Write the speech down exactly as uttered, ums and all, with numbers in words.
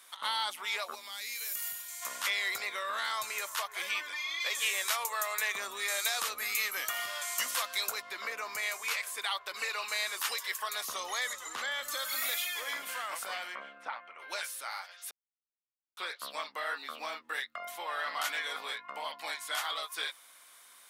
Eyes re-up with my even. Every nigga around me a fucking heathen. They getting over on niggas, we'll never be even. You fucking with the middleman, we exit out the middleman is wicked from the so every man tells the mission. Where you from, Savvy? Top of the west side. Clips, one bird means one brick. Four of my niggas with ballpoints and hollow tip.